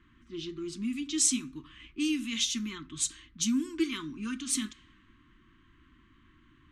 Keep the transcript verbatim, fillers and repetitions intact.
de dois mil e vinte e cinco, investimentos de um bilhão e oitocentos